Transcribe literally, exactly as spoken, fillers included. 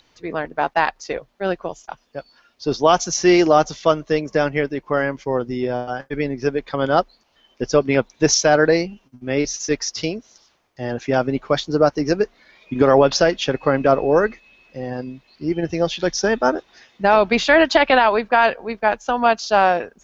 to be learned about that too. Really cool stuff. Yep. So there's lots to see, lots of fun things down here at the aquarium for the uh, amphibian exhibit coming up. It's opening up this Saturday, May sixteenth. And if you have any questions about the exhibit, you can go to our website, shedd aquarium dot org. And Eve, anything else you'd like to say about it? No, be sure to check it out. We've got we've got so much uh,